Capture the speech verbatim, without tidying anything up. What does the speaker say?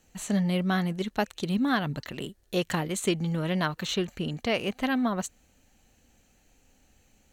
ලස්සන නිර්මාණ ඉදිරිපත් කිරීම ආරම්භ කළේ. ඒ කාලේ සිඩ්නි නුවර නවක ශිල්පීන්ට එතරම් අවස්ථා